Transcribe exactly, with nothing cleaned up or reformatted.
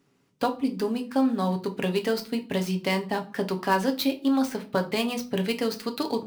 Топли думи към новото правителство и президента, като каза, че има съвпадение с правителството от